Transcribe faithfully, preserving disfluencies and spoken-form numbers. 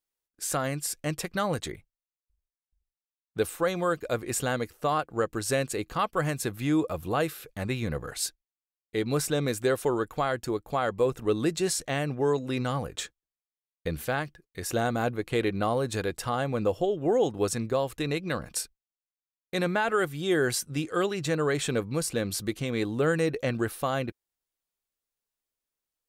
Science and technology. The framework of Islamic thought represents a comprehensive view of life and the universe. A Muslim is therefore required to acquire both religious and worldly knowledge. In fact, Islam advocated knowledge at a time when the whole world was engulfed in ignorance. In a matter of years, the early generation of Muslims became a learned and refined